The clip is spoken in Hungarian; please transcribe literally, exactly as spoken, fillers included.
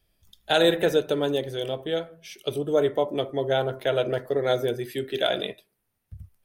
Elérkezett a menyegző napja, s az udvari papnak magának kellett megkoronázni az ifjú királynét.